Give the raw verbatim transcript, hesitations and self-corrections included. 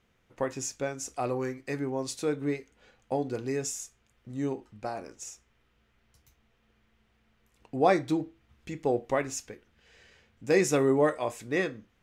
participants, allowing everyone to agree on the list's new balance. Why do people participate? There is a reward of name